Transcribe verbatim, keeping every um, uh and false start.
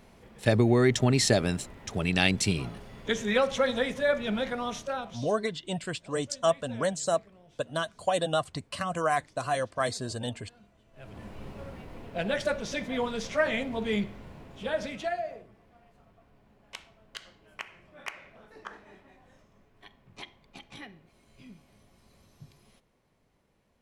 February twenty-seventh, twenty nineteen. This is the L train, eighth Avenue, making all stops. Mortgage interest rates up and rents up, but not quite enough to counteract the higher prices and interest. And next up to sing for you on this train will be Jazzy J.